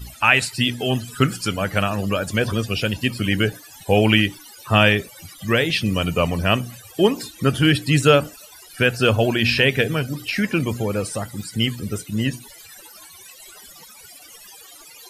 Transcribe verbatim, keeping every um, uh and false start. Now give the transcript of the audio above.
Ice-Tea und fünfzehn Mal, keine Ahnung, ob da eins mehr drin ist, wahrscheinlich dir zuliebe, Holy Hydration, meine Damen und Herren. Und natürlich dieser fette Holy Shaker, immer gut schütteln, bevor er das sagt und sneeft und das genießt.